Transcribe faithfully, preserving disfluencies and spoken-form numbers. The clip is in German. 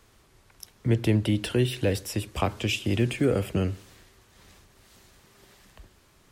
Mit dem Dietrich lässt sich praktisch jede Tür öffnen.